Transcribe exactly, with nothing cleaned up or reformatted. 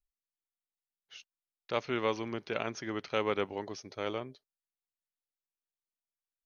Staffel war somit der einzige Betreiber der Broncos in Thailand.